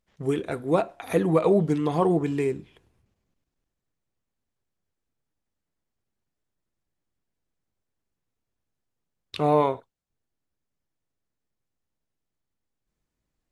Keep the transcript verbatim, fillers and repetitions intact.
والاجواء حلوه قوي بالنهار وبالليل. اه.